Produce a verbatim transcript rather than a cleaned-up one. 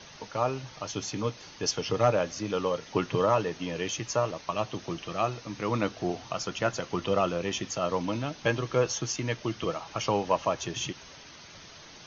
Local a susținut desfășurarea zilelor culturale din Reșița la Palatul Cultural împreună cu Asociația Culturală Reșița Română pentru că susține cultura. Așa o va face și